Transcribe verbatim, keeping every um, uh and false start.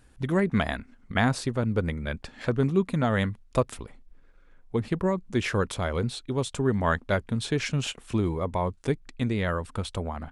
The great man, massive and benignant, had been looking at him thoughtfully. When he broke the short silence, it was to remark that concessions flew about thick in the air of Costaguana.